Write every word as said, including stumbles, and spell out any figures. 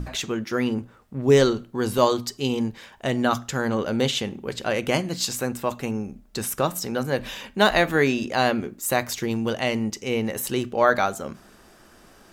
sexual dream will result in a nocturnal emission, which again, that just sounds fucking disgusting, doesn't it? Not every um, sex dream will end in a sleep orgasm.